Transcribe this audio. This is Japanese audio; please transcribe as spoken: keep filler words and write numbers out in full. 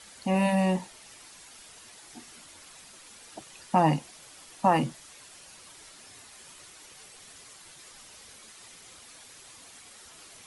へえ、はい、はい。